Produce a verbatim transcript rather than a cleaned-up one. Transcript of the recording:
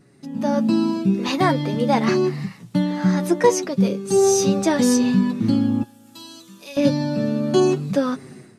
と目なんて見たら恥ずかしくて死んじゃうし。えっと